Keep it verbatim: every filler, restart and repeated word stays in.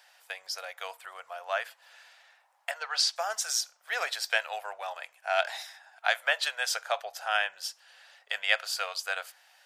things that I go through in my life. And the response has really just been overwhelming. Uh, I've mentioned this a couple times in the episodes that if